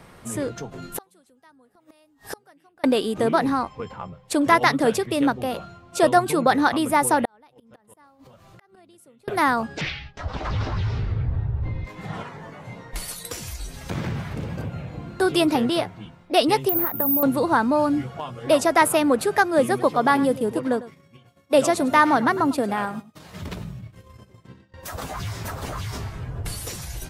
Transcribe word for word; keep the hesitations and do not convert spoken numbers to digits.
sự phong chủ chúng ta muốn không nên, không cần không cần để ý tới bọn họ. Chúng ta tạm thời trước tiên mặc kệ, chờ tông chủ bọn họ đi ra sau đó lại tính toán sau. Các người đi xuống chút nào. Tu tiên thánh địa, đệ nhất thiên hạ tông môn Vũ Hóa môn. Để cho ta xem một chút các người rốt cuộc có bao nhiêu thiếu thực lực, để cho chúng ta mỏi mắt mong chờ nào.